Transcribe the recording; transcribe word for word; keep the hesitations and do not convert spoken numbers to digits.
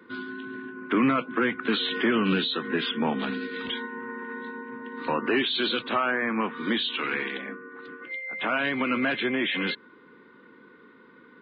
Do not break the stillness of this moment, for this is a time of mystery, a time when imagination is